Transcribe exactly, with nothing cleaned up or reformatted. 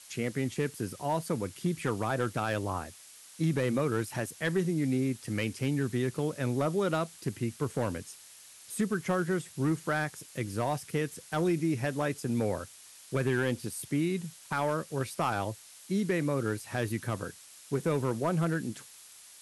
Championships is also what keeps your ride or die alive. eBay Motors has everything you need to maintain your vehicle and level it up to peak performance. Superchargers, roof racks, exhaust kits, L E D headlights, and more. Whether you're into speed, power, or style, eBay Motors has you covered. With over one hundred twenty